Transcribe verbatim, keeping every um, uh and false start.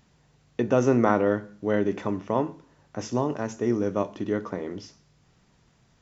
It doesn't matter where they come from, as long as they live up to their claims.